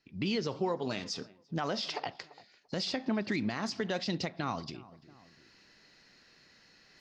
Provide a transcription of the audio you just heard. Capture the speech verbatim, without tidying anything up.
B is a horrible answer. Now let's check. Let's check number three, mass production technology.